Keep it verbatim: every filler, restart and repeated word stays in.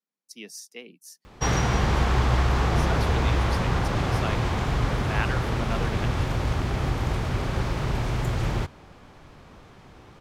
estates. So that's really interesting. It's almost like matter from another dimension.